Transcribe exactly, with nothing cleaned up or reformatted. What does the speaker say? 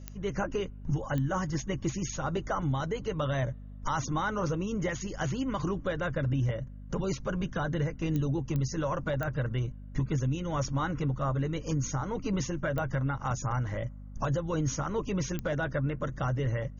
देखा कि वो अल्लाह जिसने किसी साबिका मादे के बगैर आसमान और जमीन जैसी अजीम मखलूक पैदा कर दी है, तो वो इस पर भी कादिर है कि इन लोगों की मिसल और पैदा कर दे, क्योंकि जमीन और आसमान के मुकाबले में इंसानों की मिसल पैदा करना आसान है। और जब वो इंसानों की मिसल पैदा करने पर कादिर है